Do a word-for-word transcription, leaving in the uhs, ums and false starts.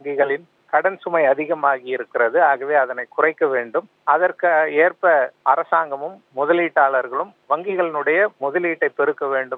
வங்கிகளின் கடன் சுமை அதிகமாகி இருக்கிறது. ஆகவே அதனை குறைக்க வேண்டும். அதற்கு ஏற்ப அரசாங்கமும் முதலீட்டாளர்களும் வங்கிகளினுடைய முதலீட்டை பெருக்க வேண்டும்